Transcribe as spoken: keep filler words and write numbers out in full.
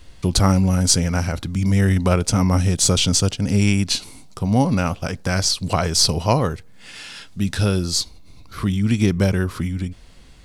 timeline saying I have to be married by the time I hit such and such an age. Come on now. Like, that's why it's so hard, because for you to get better, for you to